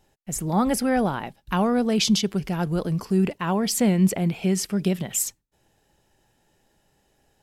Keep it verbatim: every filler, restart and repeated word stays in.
As long as we're alive, our relationship with God will include our sins and His forgiveness.